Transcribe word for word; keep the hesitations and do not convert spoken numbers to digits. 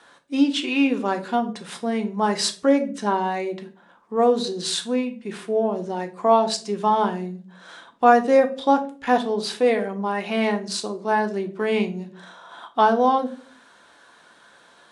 Each eve I come to fling my sprig-tide roses sweet before thy cross divine. By their plucked petals fair my hands so gladly bring. I long